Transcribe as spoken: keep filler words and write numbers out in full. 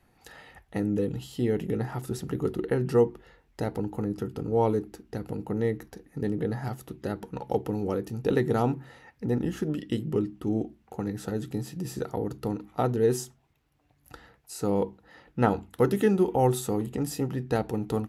And then here you're gonna have to simply go to AirDrop, tap on Connect Return Wallet, tap on Connect, and then you're gonna have to tap on Open Wallet in Telegram, and then you should be able to connect. So as you can see, this is our Ton address. So now what you can do also, you can simply tap on Ton